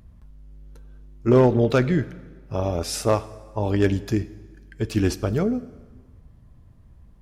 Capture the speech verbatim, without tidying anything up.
Lord Montagu? Ah ça, en réalité, est-il espagnol?